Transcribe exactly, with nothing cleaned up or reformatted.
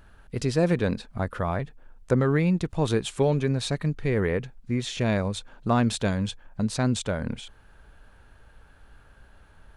"It is evident," I cried, "the marine deposits formed in the second period, these shales, limestones, and sandstones."